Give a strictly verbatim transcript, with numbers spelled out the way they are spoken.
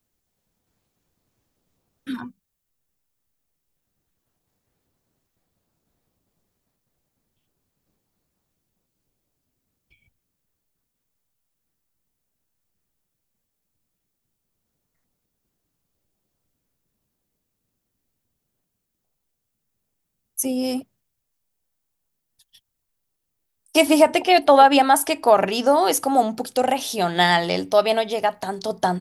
Ajá. Sí. Que fíjate que todavía más que corrido es como un poquito regional, él todavía no llega tanto, tanto.